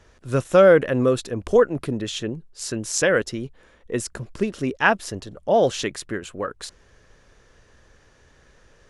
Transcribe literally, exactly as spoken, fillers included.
The third and most important condition, sincerity, is completely absent in all Shakespeare's works.